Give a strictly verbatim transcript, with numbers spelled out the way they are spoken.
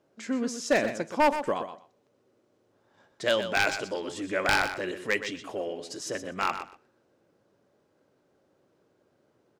Truest sense, a cough drop. Tell Bastable as you go out that if Reggie calls to send him up.